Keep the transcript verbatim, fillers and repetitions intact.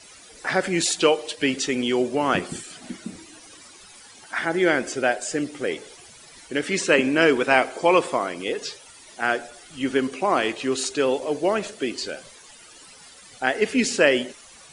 Have you stopped beating your wife? How do you answer that simply? You know, if you say no without qualifying it, uh, you've implied you're still a wife beater. Uh, if you say